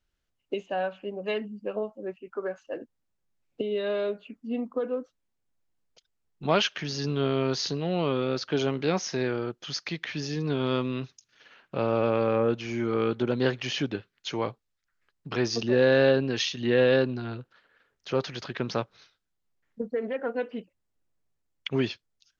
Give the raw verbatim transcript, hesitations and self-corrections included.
Et ça a fait une réelle différence avec les commerciales. Et euh, tu cuisines quoi d'autre? Moi, je cuisine, euh, sinon, euh, ce que j'aime bien, c'est euh, tout ce qui est cuisine euh, euh, du, euh, de l'Amérique du Sud, tu vois. Ok. Brésilienne, chilienne, euh, tu vois, tous les trucs comme ça. Donc, tu aimes bien quand ça pique. Oui.